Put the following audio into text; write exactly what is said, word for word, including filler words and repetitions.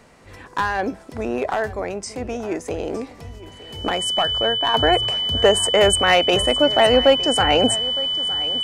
Um, we are going to be using my sparkler fabric. This is my Basic with Riley Blake Designs.